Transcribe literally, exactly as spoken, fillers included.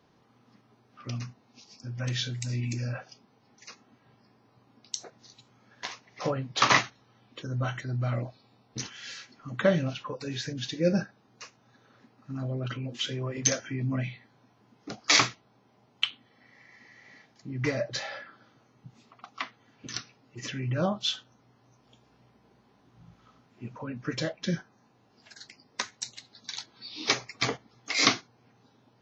from the base of the uh, point to the back of the barrel. Okay, let's put these things together and have a little look, see what you get for your money. You get your three darts, your point protector,